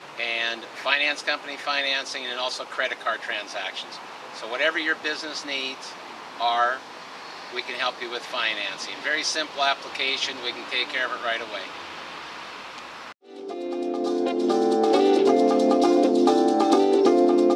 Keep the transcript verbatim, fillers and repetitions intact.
and finance company financing, and also credit card transactions. So whatever your business needs are, we can help you with financing. Very simple application. We can take care of it right away.